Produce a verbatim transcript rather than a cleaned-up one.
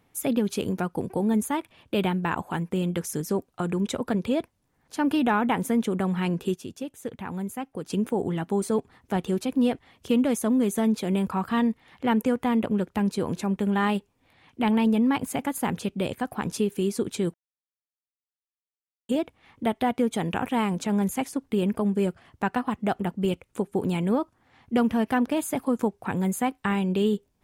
sẽ điều chỉnh và củng cố ngân sách để đảm bảo khoản tiền được sử dụng ở đúng chỗ cần thiết. Trong khi đó, Đảng Dân Chủ đồng hành thì chỉ trích dự thảo ngân sách của chính phủ là vô dụng và thiếu trách nhiệm, khiến đời sống người dân trở nên khó khăn, làm tiêu tan động lực tăng trưởng trong tương lai. Đảng này nhấn mạnh sẽ cắt giảm triệt để các khoản chi phí dự trù, đặt ra tiêu chuẩn rõ ràng cho ngân sách xúc tiến công việc và các hoạt động đặc biệt phục vụ nhà nước, đồng thời cam kết sẽ khôi phục khoản ngân sách R and D.